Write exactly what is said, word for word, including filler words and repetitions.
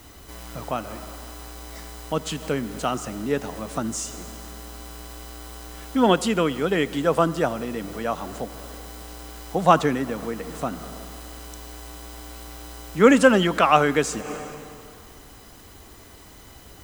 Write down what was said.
乖女，我絕對唔贊成呢一頭嘅婚事，因為我知道如果你哋結咗婚之後，你哋唔會有幸福，好快脆你哋會離婚。如果你真係要嫁去嘅時候，